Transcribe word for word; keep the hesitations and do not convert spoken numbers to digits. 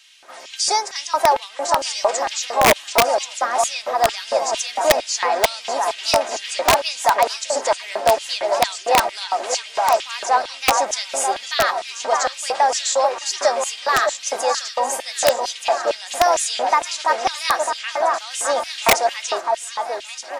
宣传照在网络上流传之后，网友就发现他的两眼之间变窄了，鼻子变低，嘴巴变小，哎，就是整个人都变漂亮了，讲太夸张，应该是整形吧？结果周慧倒是说不是整形啦，是接受公司的建议改变了造型，大家说她漂亮，所以她很高兴，还说她这一次